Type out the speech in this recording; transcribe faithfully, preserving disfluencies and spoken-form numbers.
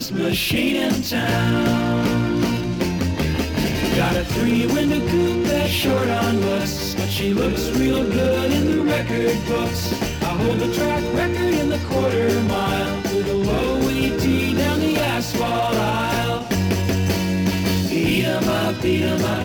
Machine in town. Got a three-window coupe that's short on looks, but she looks real good in the record books. I hold the track record in the quarter mile with a low E T down the asphalt aisle. Beat 'em up, beat 'em up,